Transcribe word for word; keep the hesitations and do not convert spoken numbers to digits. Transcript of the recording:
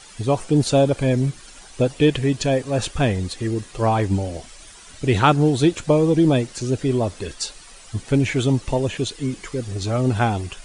It is often said of him that did he take less pains he would thrive more, but he handles each bow that he makes as if he loved it, and finishes and polishes each with his own hand.